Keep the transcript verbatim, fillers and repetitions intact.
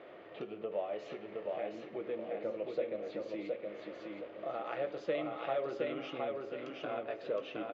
to the device, to the device. And within a couple of seconds, you see. Uh, I have the same high resolution, high resolution uh, Excel sheet.